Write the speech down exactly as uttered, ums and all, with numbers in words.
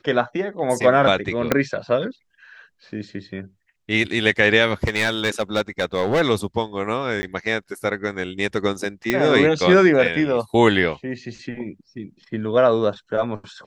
que la hacía como con arte, con Simpático. risa, ¿sabes? Sí, sí, sí. Y, y le caería genial esa plática a tu abuelo, supongo, ¿no? Eh, Imagínate estar con el nieto Eh, consentido y Hubiera sido con el divertido. Julio. Sí, sí, sí, sin, sin lugar a dudas. Pero vamos,